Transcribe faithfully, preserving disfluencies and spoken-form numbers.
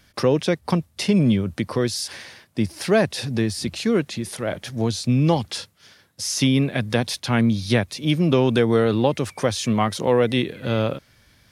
project continued because the threat, the security threat, was not seen at that time yet, even though there were a lot of question marks already uh,